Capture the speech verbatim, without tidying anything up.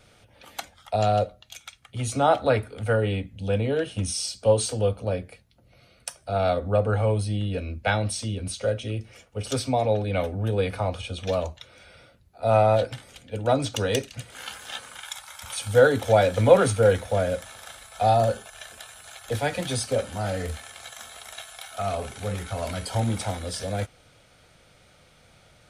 Uh, he's not like very linear. He's supposed to look like uh, rubber hosey and bouncy and stretchy, which this model, you know, really accomplishes well. Uh, it runs great. It's very quiet. The motor's very quiet. Uh, if I can just get my, uh, what do you call it, my Tomy Thomas, then I